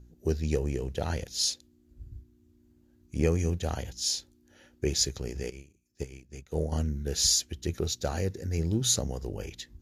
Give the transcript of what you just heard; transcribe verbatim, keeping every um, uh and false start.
with yo-yo diets. Yo-yo diets. Basically, they, they, they go on this ridiculous diet and they lose some of the weight.